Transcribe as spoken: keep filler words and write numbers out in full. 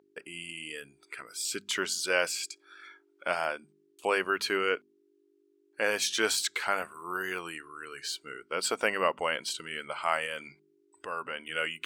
and kind of citrus zest uh, flavor to it. And it's just kind of really, really smooth. That's the thing about Blanton's to me in the high-end bourbon. You know, you